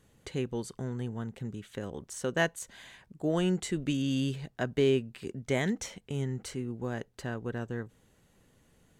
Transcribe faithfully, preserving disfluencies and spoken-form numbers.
tables only one can be filled. So that's going to be a big dent into what uh, what other